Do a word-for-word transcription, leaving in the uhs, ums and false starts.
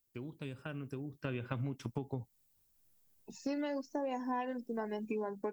¿Te gusta viajar? ¿No te gusta? ¿Viajas mucho, poco? Sí me gusta viajar últimamente igual por